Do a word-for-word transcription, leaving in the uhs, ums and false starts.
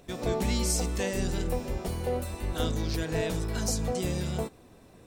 Publicitaire, un rouge à lèvres incendiaire.